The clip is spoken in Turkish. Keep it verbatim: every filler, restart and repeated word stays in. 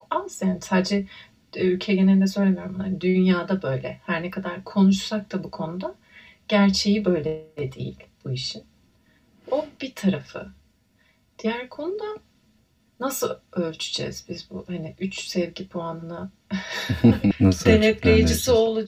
Az yani sadece ülke genelinde söylemiyorum. Hani dünyada böyle. Her ne kadar konuşsak da bu konuda gerçeği böyle değil bu işin. O bir tarafı. Diğer konuda nasıl ölçeceğiz biz bu? Hani üç sevgi puanına denetleyicisi olacak.